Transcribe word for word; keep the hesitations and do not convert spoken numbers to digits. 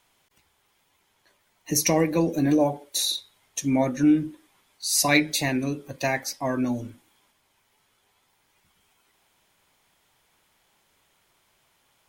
Historical analogues to modern side-channel attacks are known.